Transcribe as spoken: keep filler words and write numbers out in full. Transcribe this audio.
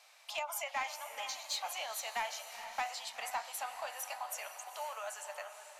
que a ansiedade não deixa a gente fazer. A ansiedade faz a gente prestar atenção em coisas que aconteceram no futuro, às vezes até